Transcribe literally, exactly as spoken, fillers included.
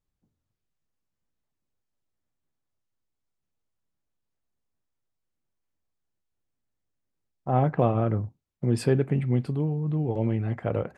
Ah, claro. Isso aí depende muito do, do homem, né, cara?